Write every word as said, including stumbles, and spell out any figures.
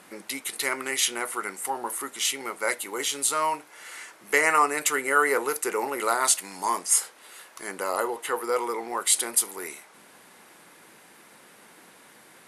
decontamination effort in former Fukushima evacuation zone. Ban on entering area lifted only last month. And uh, I will cover that a little more extensively.